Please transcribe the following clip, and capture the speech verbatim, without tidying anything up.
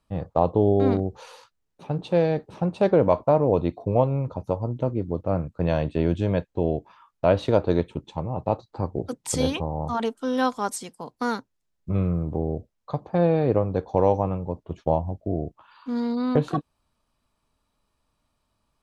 예, 응, 나도 산책, 산책을 막 따로 어디 공원 가서 한다기보단 그냥 이제 요즘에 또 날씨가 되게 좋잖아. 따뜻하고. 그치? 그래서, 다리 풀려가지고, 응. 음, 뭐, 카페 이런 데 걸어가는 것도 좋아하고, 음, 헬스